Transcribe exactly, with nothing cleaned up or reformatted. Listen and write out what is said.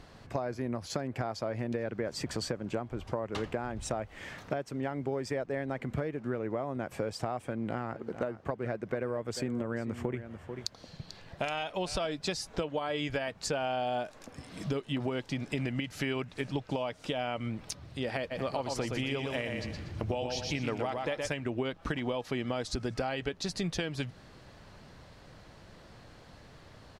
players in. I've seen Carso hand out about six or seven jumpers prior to the game, so they had some young boys out there and they competed really well in that first half, and uh, they probably had the better of us in and around the footy. Uh, also, just the way that, uh, that you worked in, in the midfield, it looked like um, you had obviously, obviously Veal and, and Walsh, Walsh in the ruck. ruck. That, that seemed to work pretty well for you most of the day, but just in terms of